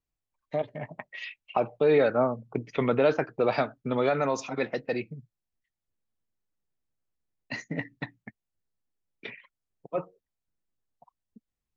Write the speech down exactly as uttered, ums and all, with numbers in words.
حرفيا اه كنت في المدرسه، كنت بحب كنا بغني انا واصحابي الحته دي. بس